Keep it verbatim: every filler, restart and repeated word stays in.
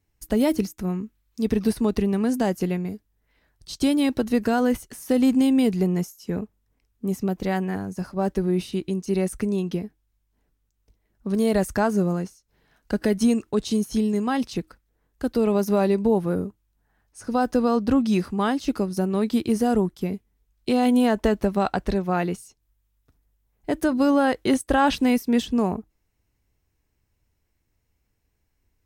обстоятельствам, не предусмотренным издателями, чтение подвигалось с солидной медленностью, несмотря на захватывающий интерес книги. В ней рассказывалось, как один очень сильный мальчик, которого звали Бовою, схватывал других мальчиков за ноги и за руки, и они от этого отрывались. Это было и страшно, и смешно.